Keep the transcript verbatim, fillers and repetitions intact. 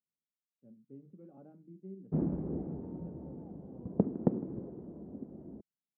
Yani benimki böyle R and B değil de